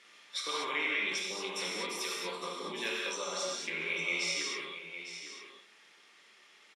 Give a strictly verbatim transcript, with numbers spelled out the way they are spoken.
В скором времени исполнится год с тех пор, как Грузия отказалась от применения силы.